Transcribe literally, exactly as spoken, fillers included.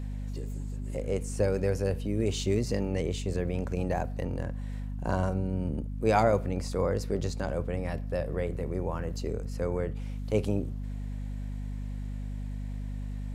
It's so there's a few issues, and the issues are being cleaned up, and uh, um, we are opening stores. We're just not opening at the rate that we wanted to. So we're taking